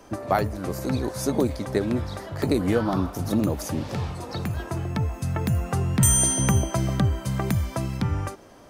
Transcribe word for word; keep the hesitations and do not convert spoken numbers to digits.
말들로 쓰고, 쓰고 있기 때문에 크게 위험한 부분은 없습니다.